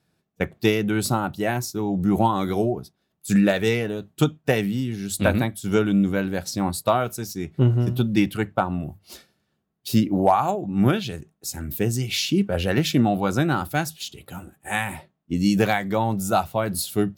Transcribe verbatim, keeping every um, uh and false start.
Ça coûtait deux cents dollars là, au bureau, en gros. Tu l'avais là, toute ta vie, juste à mm-hmm. temps que tu veuilles une nouvelle version Star. Tu sais, c'est, mm-hmm. c'est tous des trucs par mois. Puis, wow, moi, je, ça me faisait chier. Parce que j'allais chez mon voisin d'en face, puis j'étais comme, ah, il y a des dragons, des affaires, du feu.